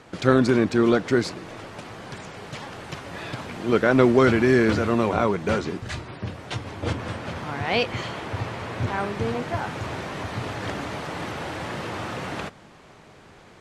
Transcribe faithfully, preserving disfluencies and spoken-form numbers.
Turns it into electricity. Look, I know what it is. I don't know how it does it. All right. How are we doing it up?